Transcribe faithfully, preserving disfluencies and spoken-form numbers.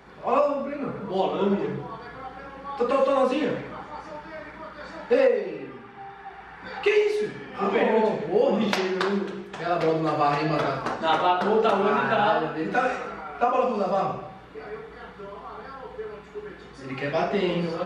Olha o Breno. Bolão, menino. Tô, tô, tô nozinho. Ei. Que isso? Ah, pênalti. Porra, ligeiro. Aquela bola do Navarro aí, mano. Navarro, puta, o olho tá. Ele tá. Dá a bola pro Navarro. Ele quer bater, hein?